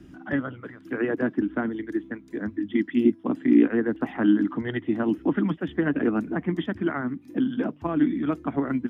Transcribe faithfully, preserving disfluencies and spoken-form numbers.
أيضا المريض في عيادات الفاميلي ميديسن عند الجي بي وفي عيادات صحة الكوميونيتي هيلث وفي المستشفيات أيضا. لكن بشكل عام الأطفال يلقحوا عند